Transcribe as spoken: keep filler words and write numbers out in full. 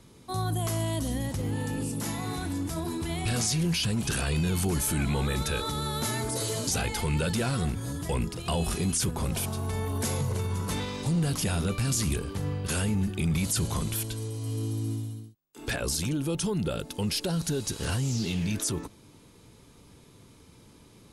Persil schenkt reine Wohlfühlmomente. Seit hundert Jahren und auch in Zukunft. hundert Jahre Persil. Rein in die Zukunft. Persil wird hundert und startet rein in die Zukunft.